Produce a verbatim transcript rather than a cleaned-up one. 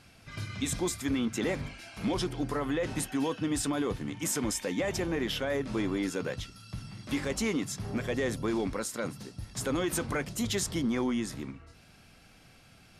Искусственный интеллект может управлять беспилотными самолетами и самостоятельно решает боевые задачи. Пехотинец, находясь в боевом пространстве, становится практически неуязвим.